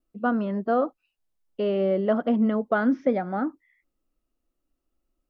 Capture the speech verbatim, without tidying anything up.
equipamiento, eh, los snow pants se llama.